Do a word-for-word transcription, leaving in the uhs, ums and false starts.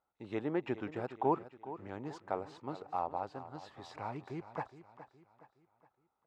ییٚلہِ مےٚ جدوجہد کوٚر میٲنِس کلس منٛز آوازن ہٕنٛز پھِسراے گٔیہِ پرٛٮ۪تھ